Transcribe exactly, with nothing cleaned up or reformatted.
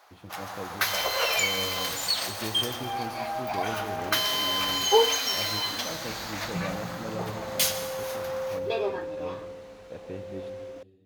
A gente consegue é, exercer aquilo que a gente estudou direito, né? A gente consegue chegar ao nosso melhor resultado. É perfeito.